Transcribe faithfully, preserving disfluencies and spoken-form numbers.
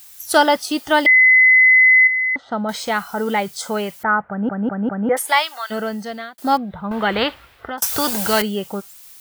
चलचित्रले समस्याहरूलाई छोए तापनि पनि यसलाई मनोरञ्जनात्मक ढङ्गले प्रस्तुत गरिएको